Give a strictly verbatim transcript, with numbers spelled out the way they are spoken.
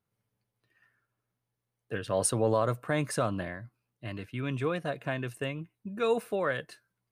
There's also a lot of pranks on there, and if you enjoy that kind of thing, go for it!